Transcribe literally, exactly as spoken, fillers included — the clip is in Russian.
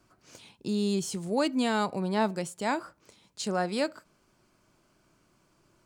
И сегодня у меня в гостях человек,